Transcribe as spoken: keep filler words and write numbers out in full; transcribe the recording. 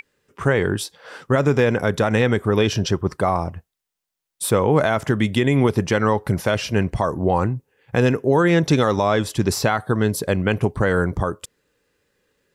prayers, rather than a dynamic relationship with God. So, after beginning with a general confession in part one, and then orienting our lives to the sacraments and mental prayer in part two,